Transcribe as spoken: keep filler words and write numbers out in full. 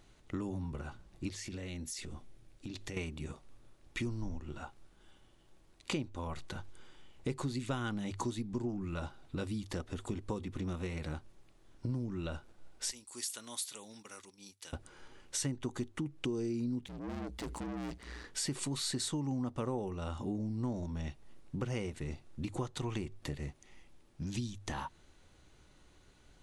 l'ombra, il silenzio, il tedio, più nulla. Che importa? È così vana e così brulla la vita per quel po' di primavera. Nulla, se in questa nostra ombra romita sento che tutto è inutilmente, come se fosse solo una parola o un nome, breve, di quattro lettere. Vita.